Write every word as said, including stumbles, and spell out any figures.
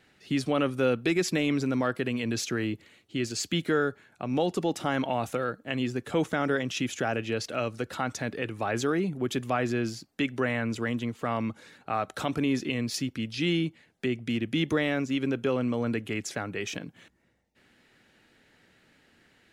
He's one of the biggest names in the marketing industry. He is a speaker, a multiple-time author, and he's the co-founder and chief strategist of The Content Advisory, which advises big brands ranging from uh, companies in C P G, big B two B brands, even the Bill and Melinda Gates Foundation.